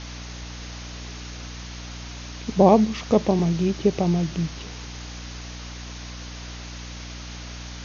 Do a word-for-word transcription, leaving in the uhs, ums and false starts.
бабушка помогите помогите